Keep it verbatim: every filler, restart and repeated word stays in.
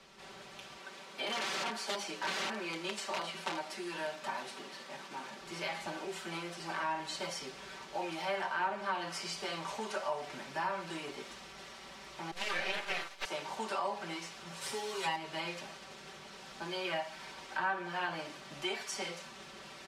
In een sessie, adem je niet zoals je van nature thuis doet, zeg maar. Het is echt een oefening, het is een ademsessie. Om je hele ademhalingssysteem goed te openen. Daarom doe je dit. En wanneer je ademhalingssysteem goed open is, dan voel jij je beter. Wanneer je ademhaling dicht zit,